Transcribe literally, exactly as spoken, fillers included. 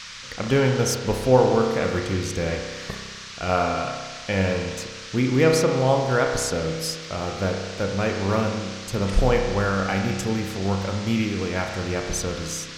I'm doing this before work every Tuesday, uh, and we we have some longer episodes uh, that, that might run to the point where I need to leave for work immediately after the episode is